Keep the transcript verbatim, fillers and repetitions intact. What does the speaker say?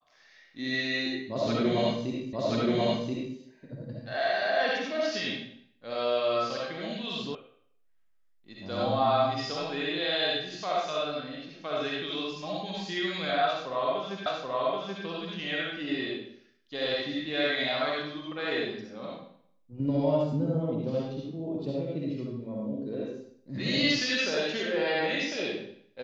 E Nossa, só número um, que sim. Nossa, número um, sim. é tipo assim, ah, só que um dos dois. Então Aham. a missão dele é disfarçadamente fazer que os outros não consigam ganhar as provas e todo o dinheiro que, que a equipe ia ganhar vai tudo pra ele, entendeu? Nossa, não, então é tipo. Já viu aquele joguinho Among Us? Isso, isso, é, tipo- é bem isso aí.